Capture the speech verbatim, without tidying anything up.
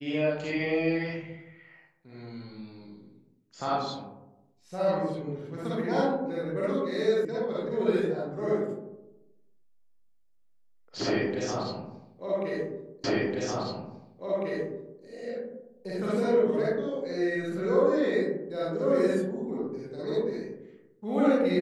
Diría que mm, Samsung. Samsung, respuesta final. Les recuerdo que es el sistema operativo de Android. Sí, es Samsung. Ok, Sí, es Samsung. ok. Eh, Estás en lo correcto. Eh, el servidor de, de Android es Google, directamente. Google, que